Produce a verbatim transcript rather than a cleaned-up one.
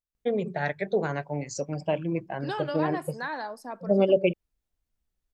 limitar, ¿qué tú ganas con eso, con estar limitando? No, no Porque ganas realmente eso nada, o sea, por eso eso es te, lo que yo.